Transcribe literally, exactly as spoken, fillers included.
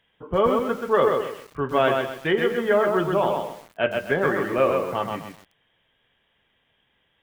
The proposed approach provides state-of-the-art results at very low computation.